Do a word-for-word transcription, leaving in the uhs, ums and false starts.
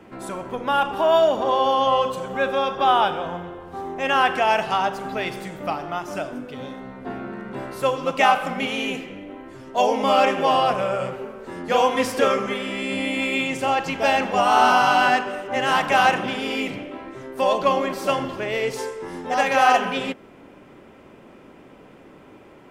So I put my pole to the river bottom, and I gotta hide someplace to find myself again. So look out for me, oh muddy water, your mysteries are deep and wide, and I got a need for going someplace, and I got a need